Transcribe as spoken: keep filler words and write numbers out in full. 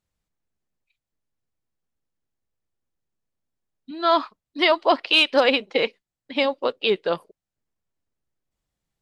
No, ni un poquito, ¿viste? Ni un poquito.